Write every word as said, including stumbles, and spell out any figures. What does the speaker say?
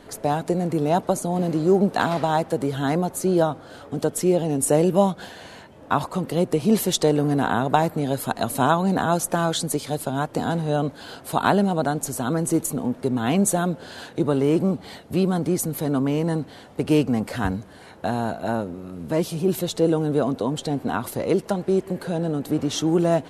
Expertinnen, die Lehrpersonen, die Jugendarbeiter, die Heimerzieher und Erzieherinnen selber auch konkrete Hilfestellungen erarbeiten, ihre Erfahrungen austauschen, sich Referate anhören, vor allem aber dann zusammensitzen und gemeinsam überlegen, wie man diesen Phänomenen begegnen kann. Äh, äh, welche Hilfestellungen wir unter Umständen auch für Eltern bieten können und wie die Schule